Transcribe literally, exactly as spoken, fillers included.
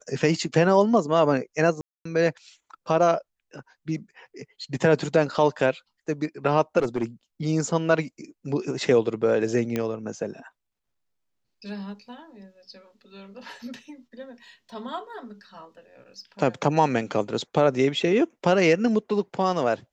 hiç fena olmaz mı abi? En azından böyle para bir literatürden kalkar. İşte bir rahatlarız, böyle iyi insanlar bu şey olur, böyle zengin olur mesela. Rahatlar mıyız acaba bu durumda? Ben bilemedim. Tamamen mi kaldırıyoruz Tabii parayı? tamamen kaldırıyoruz. Para diye bir şey yok. Para yerine mutluluk puanı var.